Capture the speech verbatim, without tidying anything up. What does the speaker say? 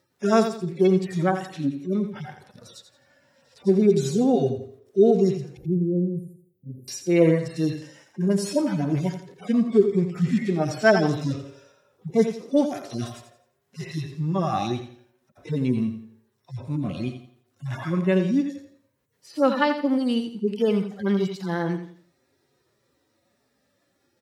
does begin to actually impact us. So we absorb all these opinions, experiences, and then somehow we have to come to a conclusion ourselves that, okay, first off, this is my opinion of money, and how I'm going to use it. So how can we begin to understand